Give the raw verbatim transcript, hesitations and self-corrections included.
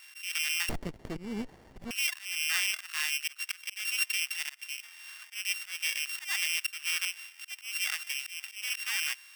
Wie einen neuen oralen Wirkstoff in der Systemtherapie. Um die Folge in voller Länge zu hören, klicken Sie auf den Link in den Shownotes.